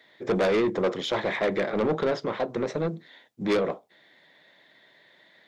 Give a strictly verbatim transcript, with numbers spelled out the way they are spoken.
تبقى ايه، تبقى ترشح لي حاجة. انا ممكن اسمع حد مثلا بيقرا،